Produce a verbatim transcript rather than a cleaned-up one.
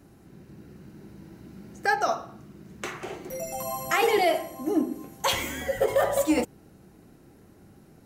スタート。アイドル、うん、好きです。